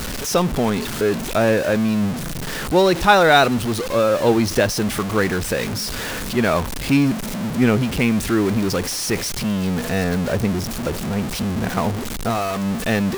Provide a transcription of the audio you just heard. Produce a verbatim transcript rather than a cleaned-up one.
at some point, but I, I mean, well, like Tyler Adams was uh, always destined for greater things. You know, he, you know, he came through when he was like sixteen, and I think he's like nineteen now. Um, and